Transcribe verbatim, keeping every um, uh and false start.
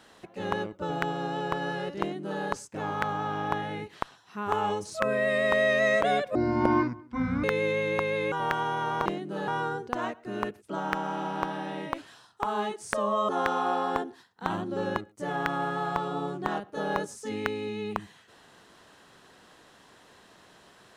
like a bird in the sky. How sweet it would be in the land I could fly. I'd soar on and look down at the sea.